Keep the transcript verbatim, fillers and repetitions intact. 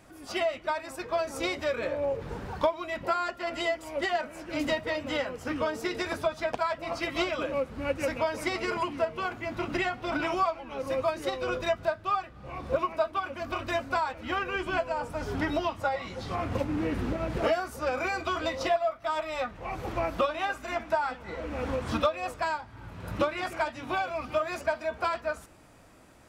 Cei care se consideră comunitatea de experți independenți, se consideră societate civilă, se consideră luptători pentru drepturile omului, se consideră dreptători, luptători pentru dreptate. Eu nu-i văd astăzi pe mulți aici. Însă rândurile celor care doresc dreptate și doresc, ca, doresc adevărul, doresc ca dreptatea